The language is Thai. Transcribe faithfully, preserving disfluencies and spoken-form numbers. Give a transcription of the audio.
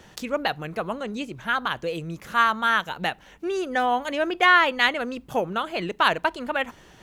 คิดว่าแบบเหมือนกับว่าเงินยี่สิบห้าบาทตัวเองมีค่ามากอะแบบนี่น้องอันนี้มันไม่ได้นะเนี่ยมันมีผมน้องเห็นหรือเปล่าเดี๋ยวป้ากินเข้าไป